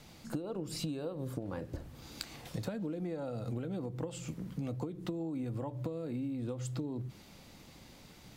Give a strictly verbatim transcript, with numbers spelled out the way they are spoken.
Русия в момента? И това е големия, големия въпрос, на който и Европа и изобщо